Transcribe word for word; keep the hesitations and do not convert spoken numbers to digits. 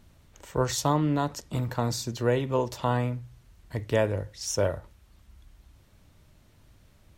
For some not inconsiderable time, a gaiter, sir.